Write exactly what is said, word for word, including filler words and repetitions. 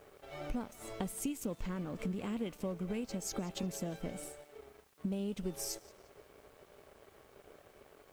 Plus, a Cecil panel can be added for greater scratching surface. Made with